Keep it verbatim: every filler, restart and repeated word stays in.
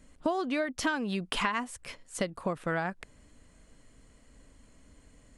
"Hold your tongue, you cask," said Courfeyrac.